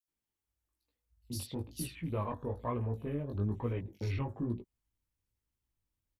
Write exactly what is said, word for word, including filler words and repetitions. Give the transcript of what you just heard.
Ils sont issus d'un rapport parlementaire de nos collègues Jean-Claude